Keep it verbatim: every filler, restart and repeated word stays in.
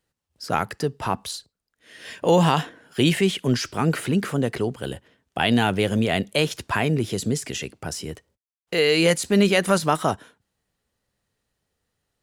sagte Paps. »Oha«, rief ich und sprang flink von der Klobrille. Beinahe wäre mir ein echt peinliches Missgeschick passiert. Äh, »Jetzt bin ich etwas wacher«,